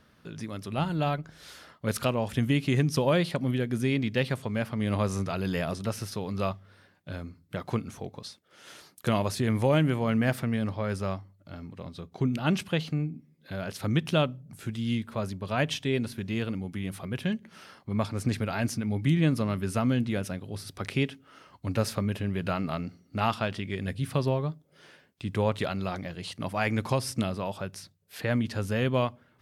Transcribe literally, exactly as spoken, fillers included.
sieht man Solaranlagen. Aber jetzt gerade auf dem Weg hier hin zu euch hat man wieder gesehen, die Dächer von Mehrfamilienhäusern sind alle leer. Also das ist so unser ähm, ja, Kundenfokus. Genau, was wir eben wollen, wir wollen Mehrfamilienhäuser ähm, oder unsere Kunden ansprechen, äh, als Vermittler für die quasi bereitstehen, dass wir deren Immobilien vermitteln. Und wir machen das nicht mit einzelnen Immobilien, sondern wir sammeln die als ein großes Paket und das vermitteln wir dann an nachhaltige Energieversorger, die dort die Anlagen errichten, auf eigene Kosten, also auch als Vermieter selber